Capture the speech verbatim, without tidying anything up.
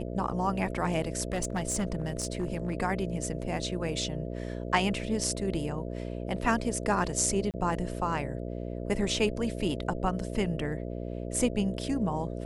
Not long after I had expressed my sentiments to him regarding his infatuation, I entered his studio and found his goddess seated by the fire, with her shapely feet upon the fender, sipping kümmel